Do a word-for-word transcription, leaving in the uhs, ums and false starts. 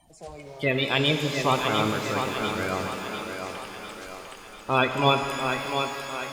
Okay, I need, I need to swap my armor so I can eat right on. Alright, come on. Alright, come on. Alright.